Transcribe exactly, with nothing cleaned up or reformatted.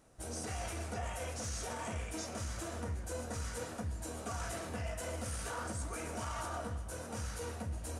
exchange.